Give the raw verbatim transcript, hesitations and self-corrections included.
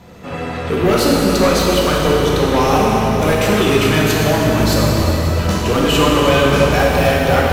It wasn't until I switched my focus to why that I truly transformed myself. Join the show on the web at